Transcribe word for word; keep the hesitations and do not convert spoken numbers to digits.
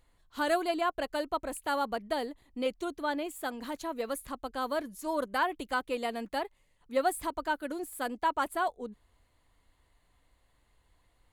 हरवलेल्या प्रकल्प प्रस्तावाबद्दल नेतृत्वाने संघाच्या व्यवस्थापकावर जोरदार टीका केल्यानंतर व्यवस्थापकाकडून संतापाचा उद्